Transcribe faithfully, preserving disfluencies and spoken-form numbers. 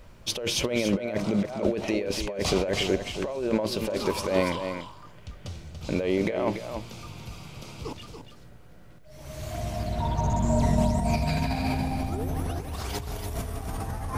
Start swinging back the, with the uh, spikes is actually probably the most effective thing. And there you go.